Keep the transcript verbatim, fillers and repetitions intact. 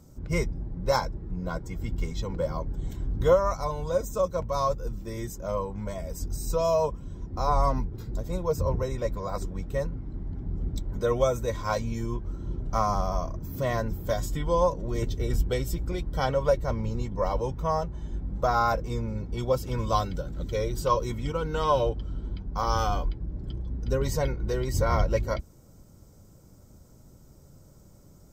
hit that notification bell. Girl, um, let's talk about this uh, mess. So um, I think it was already like last weekend. There was the Hayu uh, Fan Festival, which is basically kind of like a mini BravoCon, but in it was in London. Okay, so if you don't know, uh, there is an there is a, like a